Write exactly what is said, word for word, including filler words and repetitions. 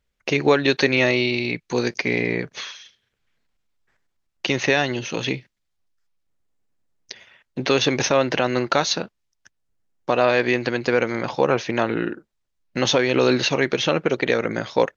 Que igual yo tenía ahí, puede que quince años o así. Entonces empezaba entrenando en casa para evidentemente verme mejor. Al final no sabía lo del desarrollo personal, pero quería verme mejor.